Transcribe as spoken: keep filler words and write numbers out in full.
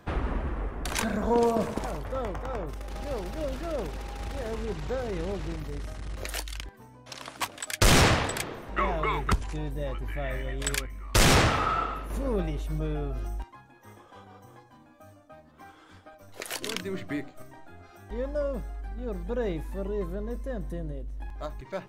Carregou! Go, go, go! Go, go, go! Yeah, I will die holding this. Go, yeah, go! I would do that if I were you. Foolish move. ودي وش بيك؟ You know, you're brave for even attempting it. اه كيفاه؟